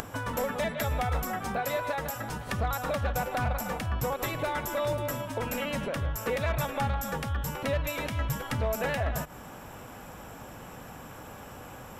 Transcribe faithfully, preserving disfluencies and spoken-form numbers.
Contact number तिरसठ सात सौ सतहत्तर चौंतीस आठ सौ उन्नीस, टेलर नंबर तैतीस चौदह।